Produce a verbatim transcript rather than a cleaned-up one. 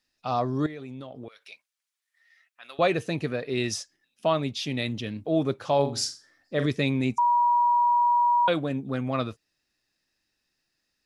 are really not working. And the way to think of it is finely tuned engine, all the cogs, everything needs when when one of the